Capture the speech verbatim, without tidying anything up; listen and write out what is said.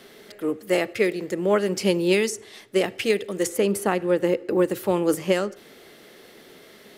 Group. They appeared in the more than ten years. They appeared on the same side where the, where the phone was held.